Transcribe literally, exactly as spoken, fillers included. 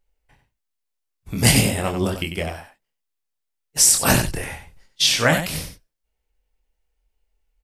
Man, I'm a lucky guy. Suerte. Shrek?